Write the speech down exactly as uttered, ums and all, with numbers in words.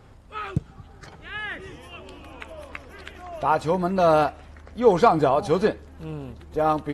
打球门的右上角球进，嗯，这样比。